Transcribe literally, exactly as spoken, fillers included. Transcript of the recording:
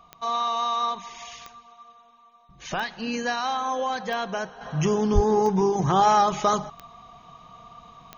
فإذا وجبت جنوبها